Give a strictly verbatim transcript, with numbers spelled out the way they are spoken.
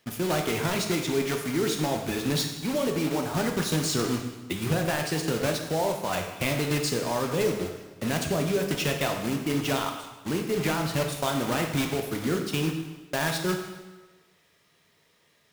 Feel like a high-stakes wager for your small business? You want to be one hundred percent certain that you have access to the best qualified candidates that are available. And that's why you have to check out LinkedIn Jobs. LinkedIn Jobs helps find the right people for your team faster